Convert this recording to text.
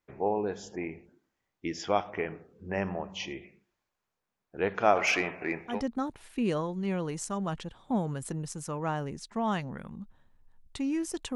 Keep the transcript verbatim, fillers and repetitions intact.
bolesti i svake nemoći. I did not feel nearly so much at home as in Missus O'Reilly's drawing room. To use a